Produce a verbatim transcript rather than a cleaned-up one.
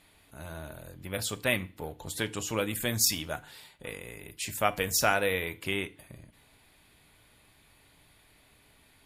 eh, diverso tempo costretto sulla difensiva, eh, ci fa pensare che... Eh,